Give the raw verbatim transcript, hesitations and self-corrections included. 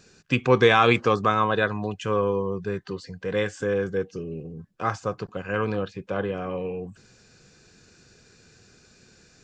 tipos de hábitos van a variar mucho de tus intereses, de tu, hasta tu carrera universitaria o